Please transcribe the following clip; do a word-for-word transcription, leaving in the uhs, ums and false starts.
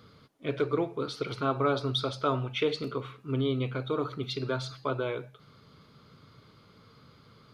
Это группы с разнообразным составом участников, мнения которых не всегда совпадают.